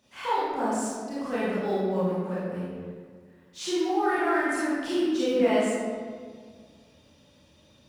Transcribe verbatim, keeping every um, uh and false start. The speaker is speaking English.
"Help us," declared the old woman quickly. She more in order to keep Jabez